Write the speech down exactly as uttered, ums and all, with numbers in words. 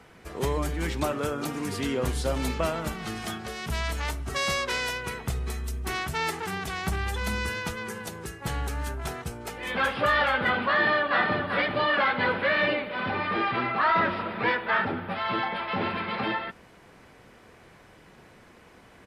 onde os malandros iam sambar. Não chora, não mama, segura meu bem, a chupeta.